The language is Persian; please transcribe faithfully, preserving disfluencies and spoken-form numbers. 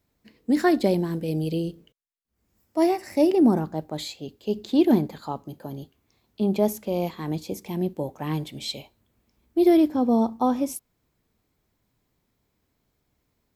میخوای جای من بمیری؟ باید خیلی مراقب باشی که کی رو انتخاب میکنی. اینجاست که همه چیز کمی بغرنج میشه. میدوری کاوا آهسته